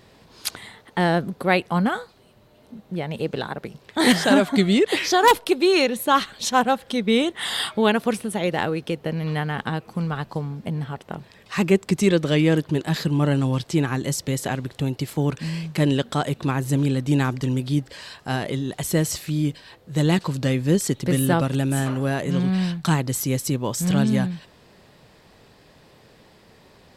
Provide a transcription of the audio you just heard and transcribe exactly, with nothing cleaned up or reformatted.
great honor يعني إيه بالعربي شرف كبير شرف كبير صح شرف كبير وأنا فرصة سعيدة قوي جدا إن أنا أكون معكم النهاردة. حاجات كتيرة اتغيرت من آخر مرة نورتين على الإس بي إس Arabic أربعة وعشرين. كان لقائك مع الزميلة دينا عبد المجيد آه الأساس في the lack of diversity بالبرلمان والقاعدة السياسية بأستراليا. مم.